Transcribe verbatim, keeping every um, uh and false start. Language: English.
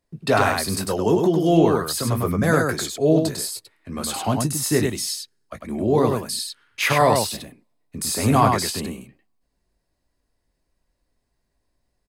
dives into the local lore of some of America's oldest and most haunted cities, like New Orleans, Charleston, and Saint Augustine.